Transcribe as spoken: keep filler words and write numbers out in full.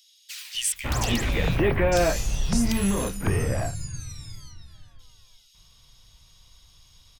Дискотека девяностые.